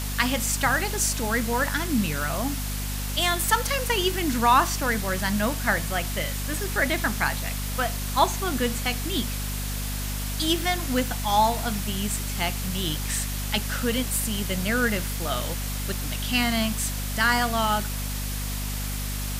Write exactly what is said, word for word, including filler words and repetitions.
I had started a storyboard on Miro, and sometimes I even draw storyboards on note cards like this. This is for a different project, but also a good technique. Even with all of these techniques, I couldn't see the narrative flow with the mechanics, dialogue,